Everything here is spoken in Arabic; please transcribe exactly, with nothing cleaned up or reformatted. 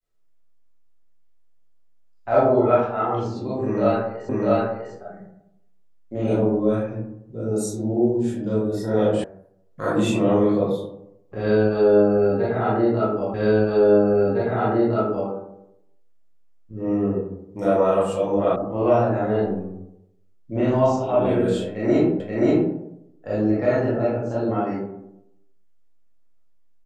أول واحد عمل السجون في مم. الدوري الإس- الدوري الإسباني مين؟ أول واحد بنى السجون في الدولة الإسلامية، لا مش ما عنديش المعلومة دي خالص. آه، ده كان علي بن أبي طالب آه، ده كان علي بن أبي طالب مم. لا ما أعرفش، أول مرة أعرف. طب خد واحدة كمان. مم. مين هو قول الصحابي يا باشا. الكريم الكريم اللي كانت الملائكة بتسلم عليه؟